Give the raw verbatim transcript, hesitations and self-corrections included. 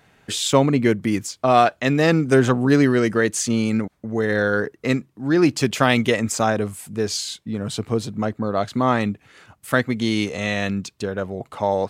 There's so many good beats. Uh, and then there's a really, really great scene where, and really to try and get inside of this, you know, supposed Mike Murdock's mind, Frank McGee and Daredevil call